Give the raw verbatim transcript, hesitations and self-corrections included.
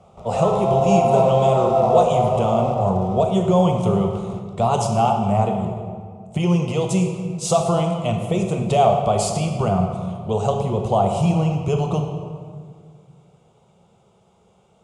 It'll help you believe that no matter what you've done or what you're going through, God's not mad at you. Feeling Guilty, Suffering, and Faith and Doubt by Steve Brown will help you apply healing biblical